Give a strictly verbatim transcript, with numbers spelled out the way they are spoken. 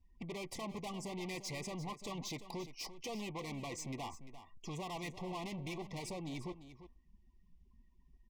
십일월 트럼프 당선인의 재선 확정 직후 축전을 보낸 바 있습니다. 두 사람의 통화는 미국 대선 이후